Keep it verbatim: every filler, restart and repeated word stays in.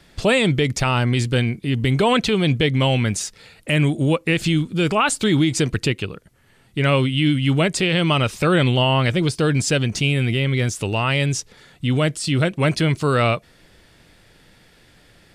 playing big time. He's been you've been going to him in big moments. And if you the last three weeks in particular, you know, you you went to him on a third and long. I think it was third and seventeen in the game against the Lions. You went you went to him for a